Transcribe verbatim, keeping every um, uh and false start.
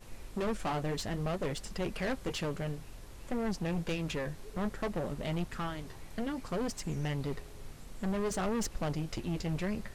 no fathers and mothers to take care of the children. There was no danger, nor trouble of any kind, and no clothes to be mended, and there was always plenty to eat and drink.